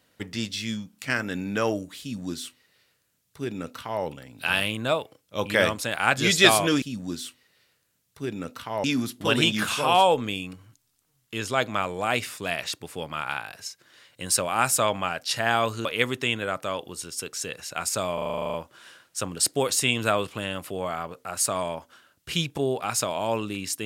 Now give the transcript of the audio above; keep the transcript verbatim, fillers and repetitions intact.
Or did you kind of know he was putting a calling? I ain't know. Okay. You know what I'm saying? I just You just thought, knew he was putting a call. He was pulling you When he you called close. me, it's like my life flashed before my eyes. And so I saw my childhood, everything that I thought was a success. I saw some of the sports teams I was playing for. I, I saw people. I saw all of these things.